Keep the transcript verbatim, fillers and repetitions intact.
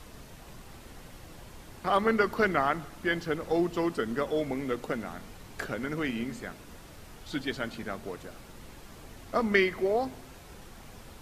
他们的困难变成欧洲整个欧盟的困难，可能会影响世界上其他国家。而美国